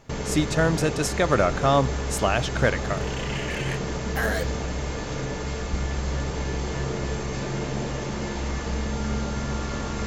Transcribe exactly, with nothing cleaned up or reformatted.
See terms at discover.com slash credit card. All right.